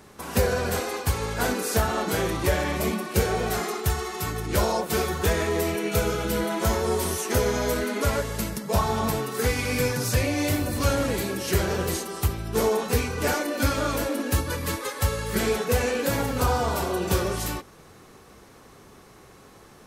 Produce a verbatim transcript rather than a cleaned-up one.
En samen jenken, ja verdelen ons geluk, want we zijn vriendjes, door die kan doen, we delen alles.